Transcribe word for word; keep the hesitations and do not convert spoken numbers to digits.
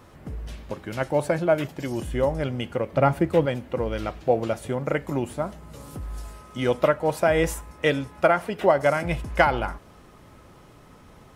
Porque una cosa es la distribución, el microtráfico dentro de la población reclusa, y otra cosa es el tráfico a gran escala.